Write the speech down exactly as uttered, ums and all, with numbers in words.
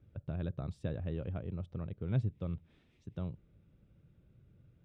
opettaa heille tanssia ja he ei ole ihan innostunut, niin kyllä ne sitten on, sit on